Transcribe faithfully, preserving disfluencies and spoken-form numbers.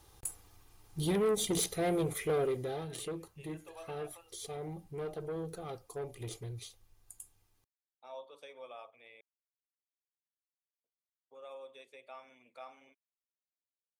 During his time in Florida, Zook did have some notable accomplishments. हाँ वो तो सही बोला आपने, पूरा वो जैसे काम काम